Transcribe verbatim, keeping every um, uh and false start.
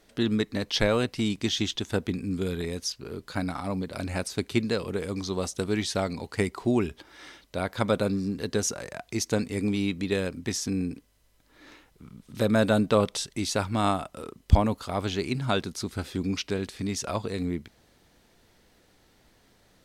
mit einer Charity-Geschichte verbinden würde, jetzt, keine Ahnung, mit Ein Herz für Kinder oder irgend sowas, da würde ich sagen, okay, cool. Da kann man dann, das ist dann irgendwie wieder ein bisschen, wenn man dann dort, ich sag mal, pornografische Inhalte zur Verfügung stellt, finde ich es auch irgendwie